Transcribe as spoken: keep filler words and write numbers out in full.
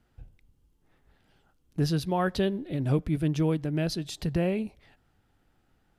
This is Martin, and hope you've enjoyed the message today.